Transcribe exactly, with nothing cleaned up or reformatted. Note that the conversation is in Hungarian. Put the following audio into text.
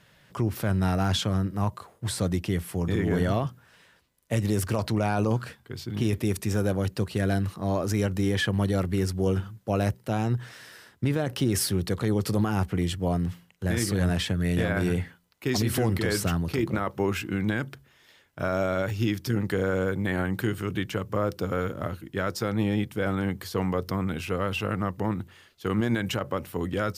klub fennállásának huszadik évfordulója. Igen. Egyrészt gratulálok, köszönjük. Két évtizede vagytok jelen az érdi és a magyar baseball palettán. Mivel készültök? Ha jól tudom, áprilisban lesz Igen. olyan esemény, yeah. ami, ami fontos számotokra. Kétnapos ünnep. Uh, hívtunk uh, néhány külföldi csapat uh, játszani itt velünk szombaton és vasárnapon. Szóval minden csapat fog játszani.